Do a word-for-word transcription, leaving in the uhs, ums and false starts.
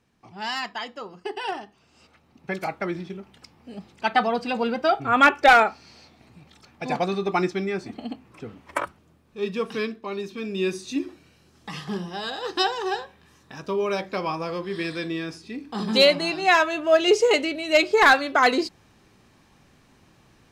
হ্যাঁ তাই তো। ফ্রেন্ড কাটটা বেশি ছিল, কাটটা বড় ছিল বলবে তো আমারটা। আচ্ছা আপাতত তো পানিশমেন্ট নিয়ে আসি, চল। এই যে ফ্রেন্ড পানিশমেন্ট নিয়ে এসেছি, এত বড় একটা বাঁধাকপি বেঁধে নিয়ে এসেছি। যেদিনই আমি বলি সেদিনই দেখি আমি পারিস